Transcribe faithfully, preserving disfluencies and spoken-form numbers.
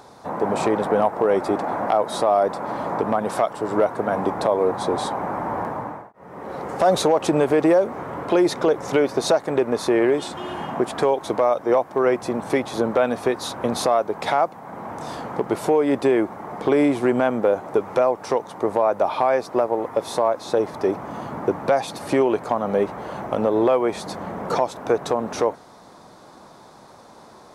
The machine has been operated outside the manufacturer's recommended tolerances. Thanks for watching the video. Please click through to the second in the series, which talks about the operating features and benefits inside the cab. But before you do, please remember that Bell trucks provide the highest level of site safety, the best fuel economy and the lowest cost per tonne truck.